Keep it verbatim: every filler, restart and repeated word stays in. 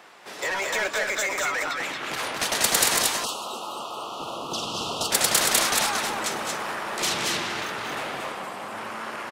Enemy care package incoming.